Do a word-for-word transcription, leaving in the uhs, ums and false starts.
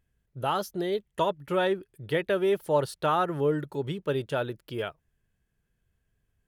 दास ने top drive getaway for star world को भी परिचालित किया।